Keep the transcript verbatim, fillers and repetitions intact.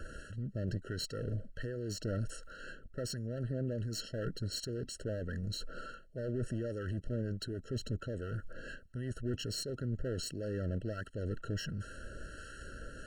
Monte Cristo, pale as death, pressing one hand on his heart to still its throbbings, while with the other he pointed to a crystal cover, beneath which a silken purse lay on a black velvet cushion.